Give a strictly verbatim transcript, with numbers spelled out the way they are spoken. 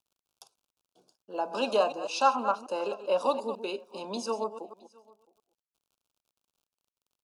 La brigade Charles Martel est regroupée et mise au repos.